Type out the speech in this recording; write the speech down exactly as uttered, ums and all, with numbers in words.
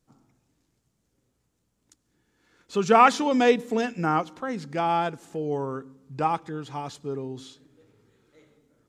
So Joshua made flint knives. Praise God for doctors, hospitals,